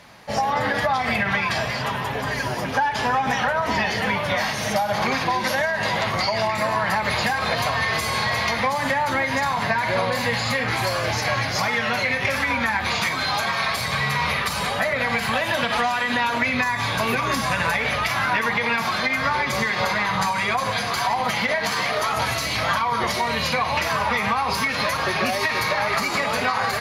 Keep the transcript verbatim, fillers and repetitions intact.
On the riding arenas. In fact, we're on the grounds this weekend. Got a booth over there. Go on over and have a chat with them. We're going down right now back to Linda's shoot. While you're looking at the Remax shoot. Hey, there was Linda that brought in that Remax balloon tonight. They were giving out free rides here at the Ram Rodeo. All the kids, an hour before the show. Okay, Miles Houston, he, he gets it on.